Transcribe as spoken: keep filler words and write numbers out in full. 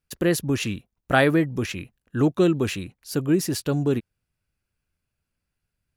Express बशी, private बशी, local बशी, सगळी सिस्टम बरी.